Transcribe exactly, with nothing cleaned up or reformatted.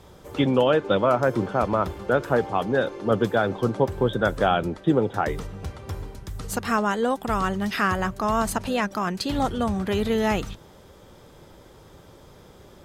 กินน้อยแต่ว่าให้คุณค่ามากและไข่ผำเนี่ยมันเป็นการค้นพบโภชนาการที่เมืองไทยสภาวะโลกร้อนนะคะแล้วก็ทรัพยากรที่ลดลงเรื่อยๆ